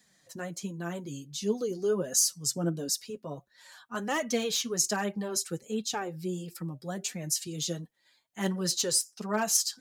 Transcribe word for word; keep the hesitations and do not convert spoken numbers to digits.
nineteen ninety, Julie Lewis was one of those people. On that day, she was diagnosed with H I V from a blood transfusion and was just thrust